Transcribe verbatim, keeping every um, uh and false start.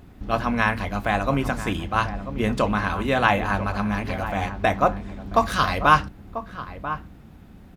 เราทำงานขายกาแฟแล้วก็มีศักดิ์ศรีป่ะเรียนจบมหาวิทยาลัยอ่านมาทำงานขายกาแฟแต่ก็ก็ขายป่ะก็ขายป่ะ